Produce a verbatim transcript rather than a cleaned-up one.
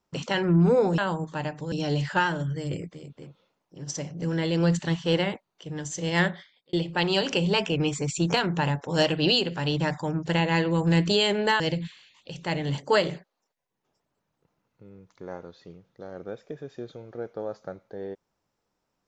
están muy o para poder alejados de, de, de, no sé, de una lengua extranjera que no sea el español, que es la que necesitan para poder vivir, para ir a comprar algo a una tienda, poder estar en la escuela. Mm, claro, sí. La verdad es que ese sí es un reto bastante